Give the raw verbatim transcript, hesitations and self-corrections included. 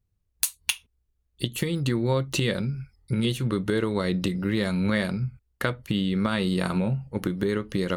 I cwiny diwor tyen, ngic obebedo wa i digri angwen ka pii ma i yamo obebedo pyera